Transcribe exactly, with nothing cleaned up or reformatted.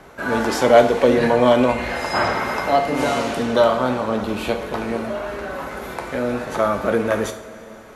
Medyo sarado pa yung mga ano, tindahan, mga G-Shock. Yun, kasama pa rin natin.